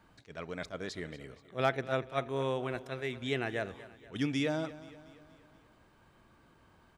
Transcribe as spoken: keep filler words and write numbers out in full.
¿Qué tal? Buenas tardes y bienvenido. Hola, ¿qué tal, Paco? Buenas tardes y bien hallado. Hoy un día